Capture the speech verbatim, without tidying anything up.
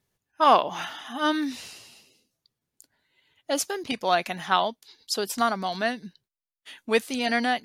Oh, um, it's been people I can help, so it's not a moment. With the internet